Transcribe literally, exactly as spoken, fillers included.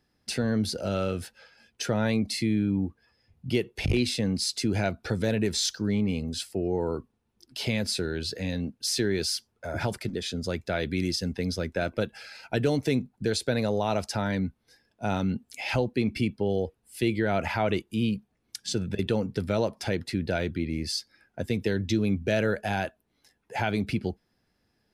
terms of trying to get patients to have preventative screenings for cancers and serious uh, health conditions like diabetes and things like that. But I don't think they're spending a lot of time um, helping people figure out how to eat so that they don't develop type two diabetes. I think they're doing better at having people